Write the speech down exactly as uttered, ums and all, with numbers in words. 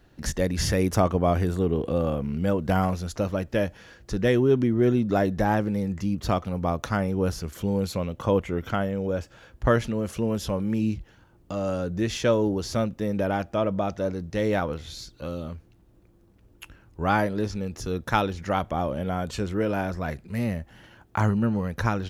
that he say, talk about his little uh, meltdowns and stuff like that. Today we'll be really like diving in deep, talking about Kanye West's influence on the culture, Kanye West's personal influence on me. Uh, this show was something that I thought about the other day. I was uh, riding, listening to College Dropout, and I just realized, like, man, I remember when College